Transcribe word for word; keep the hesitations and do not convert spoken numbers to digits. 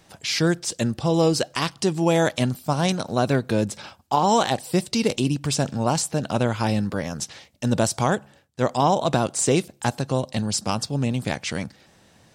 shirts and polos, activewear, and fine leather goods, all at fifty to eighty percent less than other high-end brands. And the best part? They're all about safe, ethical, and responsible manufacturing.